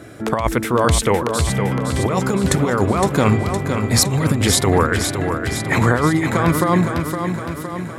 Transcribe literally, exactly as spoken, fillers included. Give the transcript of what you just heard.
Profit for our stores. Welcome to where welcome is more than just a word. And wherever you come from,